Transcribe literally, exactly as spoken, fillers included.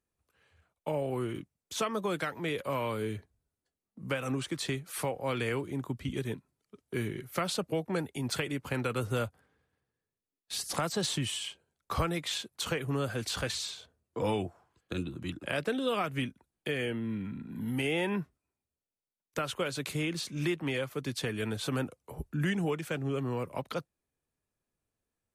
Og øh, så er man gået i gang med, at, øh, hvad der nu skal til for at lave en kopi af den. Øh, først så brugte man en tre D-printer, der hedder Stratasys Connex tre hundrede og halvtreds. Åh, oh, den lyder vild. Ja, den lyder ret vild. Øhm, men der skulle altså kæles lidt mere for detaljerne, så man lynhurtigt fandt ud af, at man måtte opgradere